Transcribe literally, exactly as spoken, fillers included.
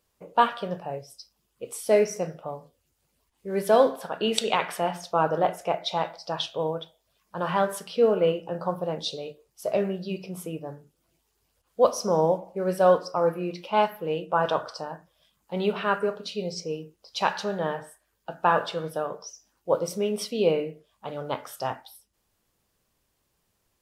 back in the post. It's so simple. Your results are easily accessed via the Let's Get Checked dashboard and are held securely and confidentially, so only you can see them. What's more, your results are reviewed carefully by a doctor and you have the opportunity to chat to a nurse about your results, what this means for you and your next steps.